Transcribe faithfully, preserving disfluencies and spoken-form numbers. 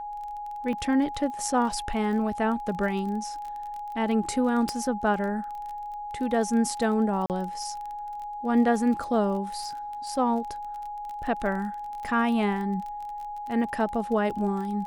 Return it to the saucepan without the brains, adding two ounces of butter, two dozen stoned olives, one dozen cloves, salt, pepper, cayenne, and a cup of white wine.